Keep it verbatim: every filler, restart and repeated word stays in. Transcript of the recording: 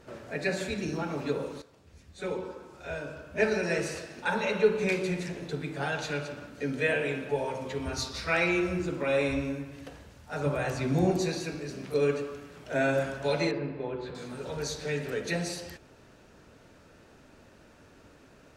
are just feeling one of yours. So, uh, nevertheless, uneducated to be cultured is very important. You must train the brain, otherwise the immune system isn't good, uh, body isn't good, so you must always train the brain. Just